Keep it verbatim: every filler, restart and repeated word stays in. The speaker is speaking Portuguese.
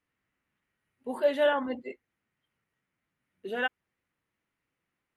Porque geralmente,